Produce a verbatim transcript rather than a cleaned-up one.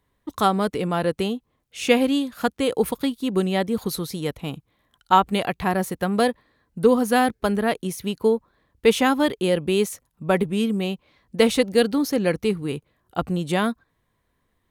قامت عمارتیں شہری خط افقی کی بنیادی خصوصیت ہیں آپ نے اٹھارہ ستمبر دو ہزار پندرہ عیسوی کو پشاور ایئر بیس بڈھ بیر میں دہشت گردوں سے لڑتے ہوئے اپنی جاں